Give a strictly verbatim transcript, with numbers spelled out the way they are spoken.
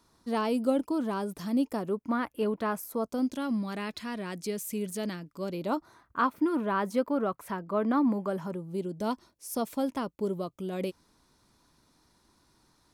रायगढको राजधानीका रूपमा एउटा स्वतन्त्र मराठा राज्य सिर्जना गरेर आफ्नो राज्यको रक्षा गर्न मुगलहरूविरुद्ध सफलतापूर्वक लडे।